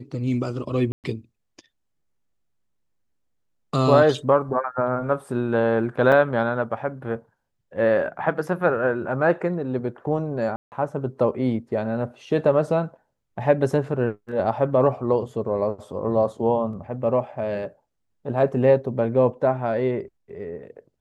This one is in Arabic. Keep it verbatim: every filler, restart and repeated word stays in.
التانيين بقى غير قرايبي كده. آه كويس برضو، انا نفس ال- الكلام. يعني انا بحب آه، احب اسافر الاماكن اللي بتكون حسب التوقيت. يعني انا في الشتاء مثلا احب اسافر، احب اروح الاقصر ولا أس- ولا اسوان. احب اروح آه، الحاجات اللي هي تبقى الجو بتاعها ايه إيه،